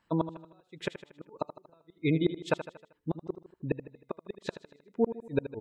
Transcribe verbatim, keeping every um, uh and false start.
ನಮ್ಮ ಶಿಕ್ಷಕರು ಇಂಡಿಯನ್ ಶಾಲೆ ಮತ್ತು ಪಬ್ಲಿಕ್ ಶಾಲೆಯಲ್ಲಿ ಪೂರೈಸಿದರು.